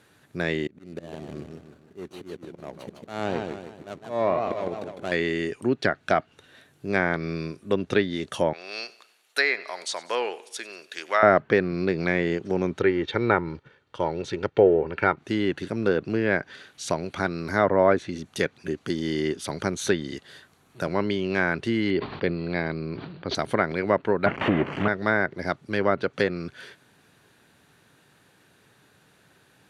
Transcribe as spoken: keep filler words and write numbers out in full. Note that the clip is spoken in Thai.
ในดินแดนเอเชียตะวันออกเฉียงใต้แล้วก็เราจะไปรู้จักกับงานดนตรีของเต้งองซอมเบิลซึ่งถือว่าเป็นหนึ่งในวงดนตรีชั้นนำของสิงคโปร์นะครับที่ถือกำเนิดเมื่อ สองพันห้าร้อยสี่สิบเจ็ด หรือปี สองพันสี่ แต่ว่ามีงานที่เป็นงานภาษาฝรั่งเรียกว่า productive มากๆนะครับไม่ว่าจะเป็น